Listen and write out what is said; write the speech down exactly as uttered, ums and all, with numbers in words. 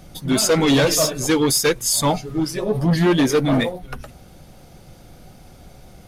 de Samoyas, zéro sept, cent Boulieu-lès-Annonay